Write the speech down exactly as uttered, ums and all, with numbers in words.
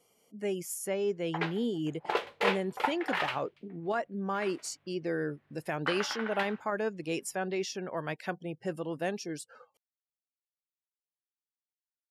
they say they need, and then think about what might either the foundation that I'm part of, the Gates Foundation, or my company, Pivotal Ventures,